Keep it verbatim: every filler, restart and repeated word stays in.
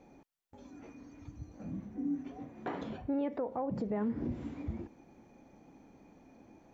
нету а у тебя